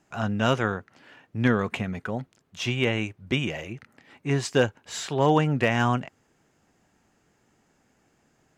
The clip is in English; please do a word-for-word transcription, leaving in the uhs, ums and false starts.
Another neurochemical, G A B A, is the slowing down